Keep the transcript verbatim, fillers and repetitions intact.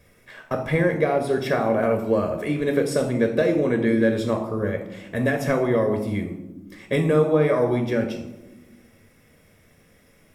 A parent guides their child out of love, even if it's something that they want to do that is not correct. And that's how we are with you. In no way are we judging.